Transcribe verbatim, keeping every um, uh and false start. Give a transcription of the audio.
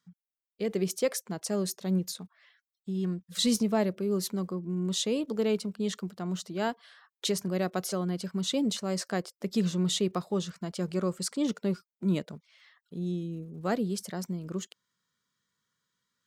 И это весь текст на целую страницу. И в жизни Вари появилось много мышей благодаря этим книжкам, потому что я, честно говоря, подсела на этих мышей, начала искать таких же мышей, похожих на тех героев из книжек, но их нету. И у Вари есть разные игрушки.